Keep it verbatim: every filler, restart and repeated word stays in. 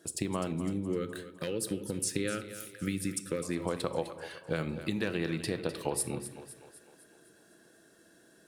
das Thema New Work aus? Wo kommt es her? Wie sieht es quasi heute auch ähm, in der Realität da draußen aus?